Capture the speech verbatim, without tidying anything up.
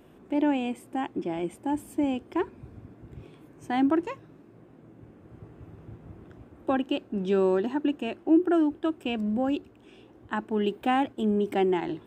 pero esta ya está seca. ¿Saben por qué? Porque yo les apliqué un producto que voy a publicar en mi canal.